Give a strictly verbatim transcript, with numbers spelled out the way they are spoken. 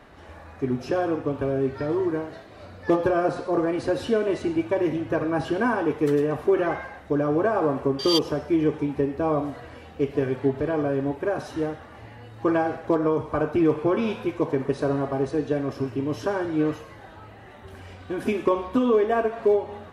que lucharon contra la dictadura, contra las organizaciones sindicales internacionales que desde afuera colaboraban con todos aquellos que intentaban este, recuperar la democracia, con, la, con los partidos políticos que empezaron a aparecer ya en los últimos años, en fin, con todo el arco